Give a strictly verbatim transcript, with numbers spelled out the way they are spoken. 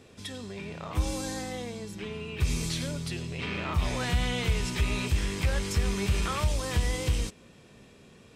To me, always be true to me, always be good to me, always.